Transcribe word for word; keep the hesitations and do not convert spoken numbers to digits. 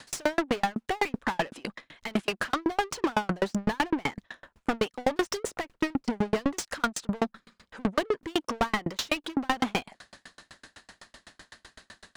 Sir, we are very proud of you, and if you come down tomorrow, there's not a man, from the oldest inspector to the youngest constable, who wouldn't be glad to shake you by the hand."